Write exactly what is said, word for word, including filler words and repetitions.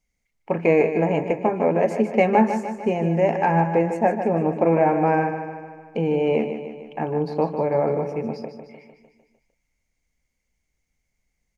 Porque la gente cuando habla de sistemas tiende a pensar que uno programa eh, algún software o algo así, no sé.